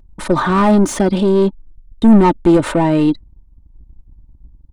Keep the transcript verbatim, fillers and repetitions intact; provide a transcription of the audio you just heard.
Flein, said he, do not be afraid.